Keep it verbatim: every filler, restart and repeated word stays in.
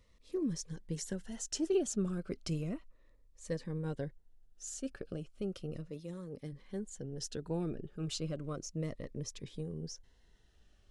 "You must not be so fastidious, Margaret dear," said her mother, secretly thinking of a young and handsome Mister Gorman whom she had once met at Mister Hume's.